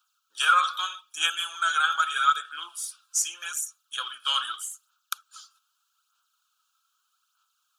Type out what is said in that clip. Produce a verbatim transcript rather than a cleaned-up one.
Geraldton tiene una gran variedad de clubs, cines y auditorios.